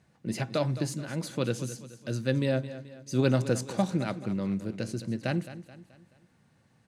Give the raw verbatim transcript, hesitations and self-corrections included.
Und ich habe da auch ein bisschen Angst vor, dass es, also wenn mir sogar noch das Kochen abgenommen wird, dass es mir dann